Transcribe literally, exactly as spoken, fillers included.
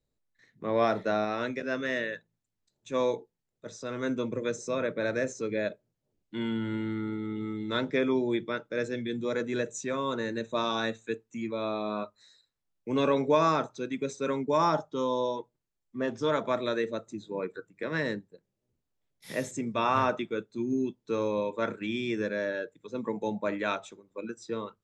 Ma guarda, anche da me c'ho personalmente un professore per adesso che mm, anche lui, pa- per esempio, in due ore di lezione ne fa effettiva un'ora e un quarto e di quest'ora e un quarto mezz'ora parla dei fatti suoi praticamente. È Eh, simpatico e tutto, fa ridere, tipo sempre un po' un pagliaccio quando fa lezione.